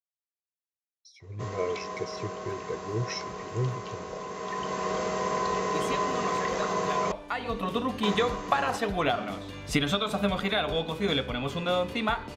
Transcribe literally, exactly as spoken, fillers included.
Sur l'image, Cassiopée à gauche et puis un bouton droit. Y si aún no nos ha quedado claro, hay otro truquillo para asegurarnos. Si nosotros hacemos girar el huevo cocido y le ponemos un dedo encima,